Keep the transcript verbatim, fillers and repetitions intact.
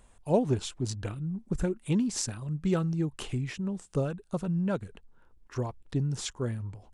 All this was done without any sound beyond the occasional thud of a nugget dropped in the scramble.